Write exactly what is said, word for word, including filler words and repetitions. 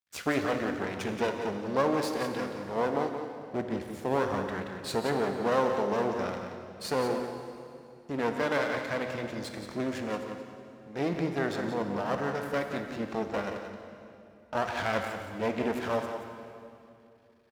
three hundred range, and that the lowest end of normal would be four hundred. So they were well below that. So, you know, then I, I kind of came to this conclusion of maybe there's a more moderate effect in people that uh, have negative health